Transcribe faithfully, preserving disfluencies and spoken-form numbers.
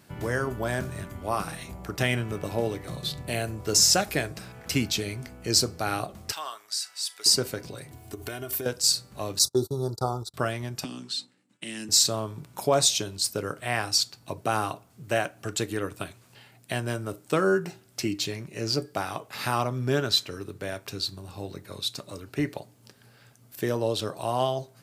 where, when, and why pertaining to the Holy Ghost. And the second teaching is about tongues specifically, the benefits of speaking in tongues, praying in tongues, and some questions that are asked about that particular thing. And then the third teaching is about how to minister the baptism of the Holy Ghost to other people. I feel those are all